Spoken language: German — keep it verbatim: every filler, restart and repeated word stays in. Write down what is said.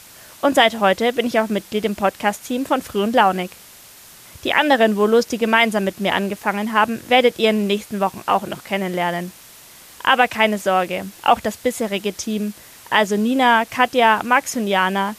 Und seit heute bin ich auch Mitglied im Podcast-Team von Früh und Launig. Die anderen Volos, die gemeinsam mit mir angefangen haben, werdet ihr in den nächsten Wochen auch noch kennenlernen. Aber keine Sorge, auch das bisherige Team, also Nina, Katja, Max und Jana,